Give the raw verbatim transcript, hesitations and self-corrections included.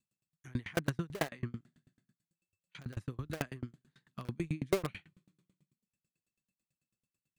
يعني حدثه دائم حدثه دائم أو به جرح